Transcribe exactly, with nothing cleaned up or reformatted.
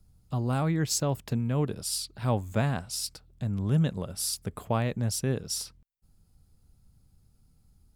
Allow yourself to notice how vast and limitless the quietness is.